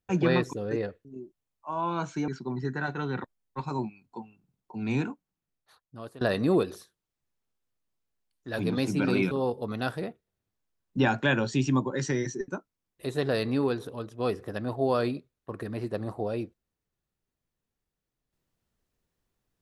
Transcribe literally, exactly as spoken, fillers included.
Ay, ya me Pues acordé. todavía. Oh, sí, su camiseta era creo que roja con, con, con negro. No, esa es la de Newells, la Uy, que no estoy Messi le perdido. hizo homenaje. Ya, claro, sí, sí me acuerdo. ¿Ese es esta? Esa es la de Newell's Old Boys, que también jugó ahí, porque Messi también jugó ahí.